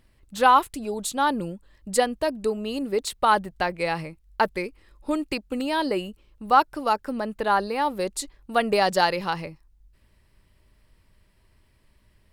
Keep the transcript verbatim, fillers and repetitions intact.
Draft ਯੋਜਨਾ ਨੂੰ ਜਨਤਕ ਡੋਮੇਨ ਵਿੱਚ ਪਾ ਦਿੱਤਾ ਗਿਆ ਹੈ ਅਤੇ ਹੁਣ ਟਿੱਪਣੀਆਂ ਲਈ ਵੱਖ ਵੱਖ ਮੰਤਰਾਲਿਆਂ ਵਿੱਚ ਵੰਡਿਆ ਜਾ ਰਿਹਾ ਹੈ।